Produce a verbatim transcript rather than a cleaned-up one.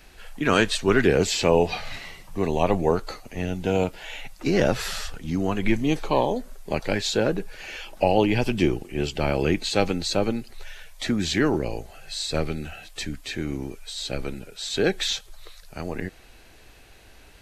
you know, it's what it is. So doing a lot of work. And uh, if you want to give me a call, like I said, all you have to do is dial eight seven seven, two zero, seven two two seven six. I want to hear